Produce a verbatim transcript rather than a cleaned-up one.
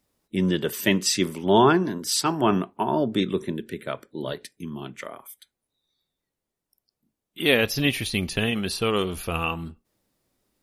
in the defensive line and someone I'll be looking to pick up late in my draft. Yeah, it's an interesting team. It's sort of um,